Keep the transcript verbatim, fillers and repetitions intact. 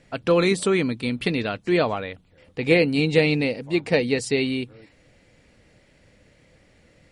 အတော်လေးစိုးရိမ်မကင်းဖြစ်နေတာတွေ့ရပါတယ်တကယ်ငြင်းချမ်းရေးနဲ့အပြစ်ခတ်ရက်စဲရေး